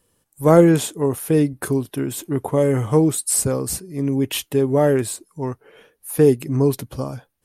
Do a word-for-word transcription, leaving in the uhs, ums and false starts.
Virus or phage cultures require host cells in which the virus or phage multiply.